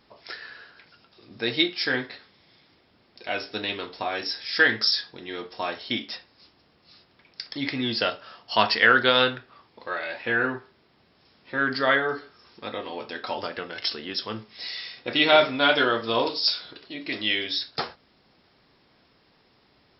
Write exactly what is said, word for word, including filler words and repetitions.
The heat shrink, as the name implies, shrinks when you apply heat. You can use a hot air gun or a hair hair dryer. I don't know what they're called. I don't actually use one. If you have neither of those, you can use